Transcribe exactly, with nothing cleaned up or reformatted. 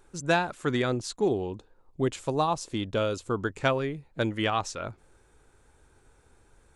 is that for the unschooled, which philosophy does for Berkeley and Vyasa.